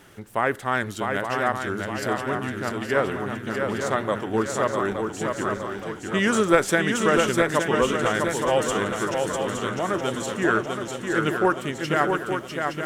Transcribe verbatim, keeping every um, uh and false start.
Five times in that chapter, he says, when you come together, when he's talking about the Lord's Supper in particular. He uses that same expression a couple of other times also in First Corinthians, and one of them is here in the fourteenth chapter.